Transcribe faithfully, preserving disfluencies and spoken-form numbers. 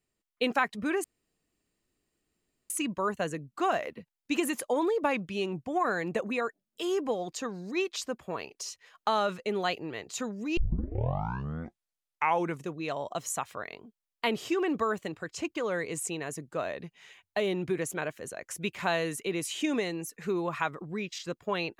In fact, Buddhists see birth as a good because it's only by being born that we are able to reach the point of enlightenment, to reach out of the wheel of suffering. And human birth in particular is seen as a good in Buddhist metaphysics because it is humans who have reached the point